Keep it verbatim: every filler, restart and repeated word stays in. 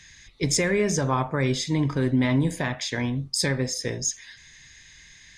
Its areas of operation include manufacturing, services,